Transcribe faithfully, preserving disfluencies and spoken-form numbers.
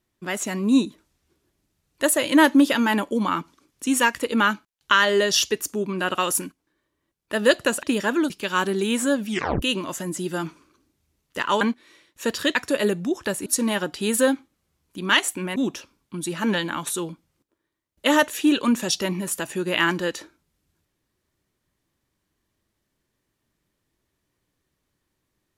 weiß ja nie. Das erinnert mich an meine Oma. Sie sagte immer, alle Spitzbuben da draußen. Da wirkt das die Revolution, die ich gerade lese, wie Gegenoffensive. Der Autor vertritt das aktuelle Buch das evolutionäre These, die meisten Menschen gut und sie handeln auch so. Er hat viel Unverständnis dafür geerntet.